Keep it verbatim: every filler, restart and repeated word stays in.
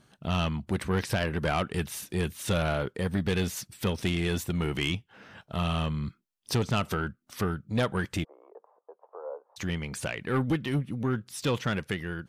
um, which we're excited about. It's it's uh, every bit as filthy as the movie. Um, so it's not for, for network T V. It's, it's for a streaming site. Or we're, we're still trying to figure